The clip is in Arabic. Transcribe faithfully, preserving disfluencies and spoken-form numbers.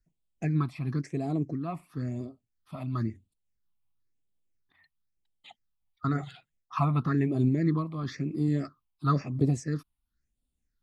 اجمد شركات في العالم كلها في في المانيا. انا حابب اتعلم الماني برضو عشان ايه، لو حبيت اسافر